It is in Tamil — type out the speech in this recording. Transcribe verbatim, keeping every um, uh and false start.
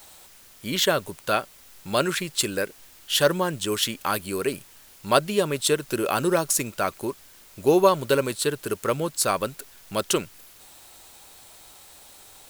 ஈஷா குப்தா, மனுஷி சில்லர், ஷர்மான் ஜோஷி ஆகியோரை மத்திய அமைச்சர் திரு அனுராக் சிங் தாக்கூர், கோவா முதலமைச்சர் திரு பிரமோத் சாவந்த் மற்றும்